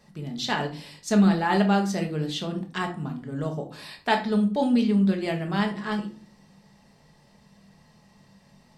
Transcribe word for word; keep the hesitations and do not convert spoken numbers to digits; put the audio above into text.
pinansyal sa mga lalabag sa regulasyon at manloloko. tatlong milyong dolyar naman ang